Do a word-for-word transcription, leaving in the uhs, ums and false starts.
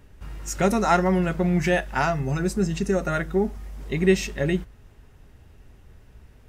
Skeleton Arma mu nepomůže a mohli bychom zničit jeho taverku, i když Elite